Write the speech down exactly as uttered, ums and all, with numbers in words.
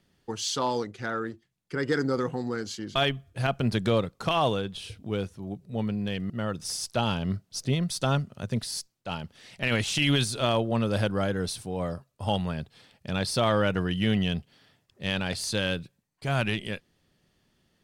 or Saul and Carrie. Can I get another Homeland season? I happened to go to college with a woman named Meredith Steim. Steam? Steim? I think Steim. Anyway, she was uh, one of the head writers for Homeland. And I saw her at a reunion, and I said, God, it,